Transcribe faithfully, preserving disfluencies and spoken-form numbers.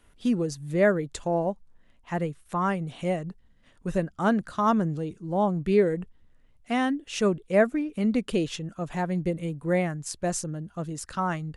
He was very tall, had a fine head, with an uncommonly long beard, and showed every indication of having been a grand specimen of his kind.